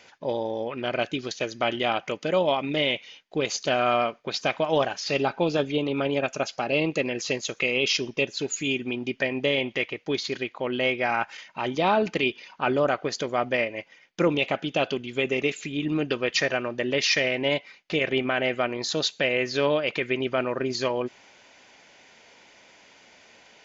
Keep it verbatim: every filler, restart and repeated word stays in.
o narrativo sia sbagliato, però a me questa, questa co- ora, se la cosa avviene in maniera trasparente, nel senso che esce un terzo film indipendente che poi si ricollega agli altri, allora questo va bene. Però mi è capitato di vedere film dove c'erano delle scene che rimanevano in sospeso e che venivano risolte